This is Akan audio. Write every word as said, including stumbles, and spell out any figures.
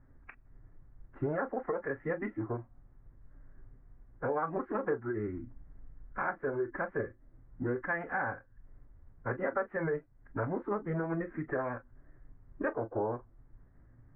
Tia foforɔ kɛseɛ bi si hɔ. Ɛwɔ ahosuo bebree. Asɛm reka sɛ yɛrekan a adeɛ bɛkyɛ me na ahosuo binom ne fitaa ne kɔkɔɔ.